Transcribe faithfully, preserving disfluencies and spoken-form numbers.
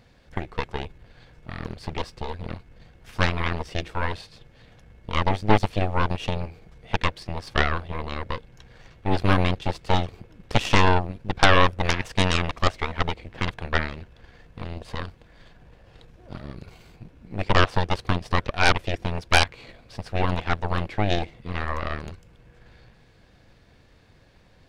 pretty quickly. Um, so just to, you know, flying around the Siege Forest. Yeah, there's, there's a few World Machine hiccups in this file here and there, but it was more meant just to, to show the power of the masking and the clustering, how they could kind of combine. And so, um, we could also at this point start to add a few things back, since we only have the one tree in our, um,